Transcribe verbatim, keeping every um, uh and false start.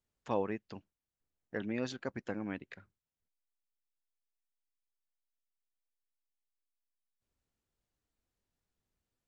favorito. El mío es el Capitán América.